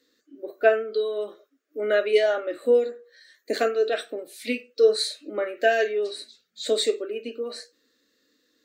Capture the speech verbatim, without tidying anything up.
buscando una vida mejor, dejando atrás conflictos humanitarios, sociopolíticos,